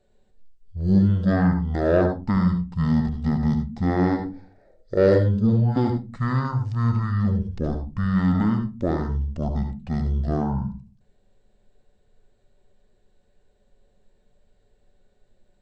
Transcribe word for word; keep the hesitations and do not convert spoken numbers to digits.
உங்கள் நாட்டை தேர்ந்தெடுக்க அங்குள்ள கீழ்விரியும் பட்டியலை பயன்படுத்துங்கள்.